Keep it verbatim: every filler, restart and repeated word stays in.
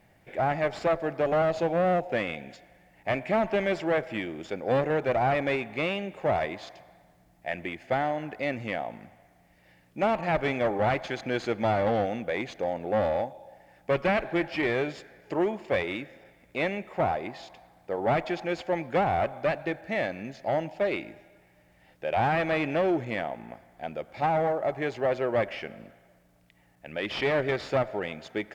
I have suffered the loss of all things, and count them as refuse, in order that I may gain Christ and be found in him, not having a righteousness of my own based on law, but that which is through faith in Christ, the righteousness from God that depends on faith, that I may know him and the power of his resurrection, and may share his sufferings, because